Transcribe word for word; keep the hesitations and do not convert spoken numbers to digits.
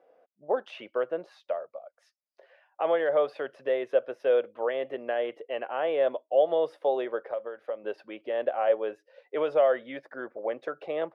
we're cheaper than Starbucks. I'm one of your hosts for today's episode, Brandon Knight, and I am almost fully recovered from this weekend. I was, it was our youth group winter camp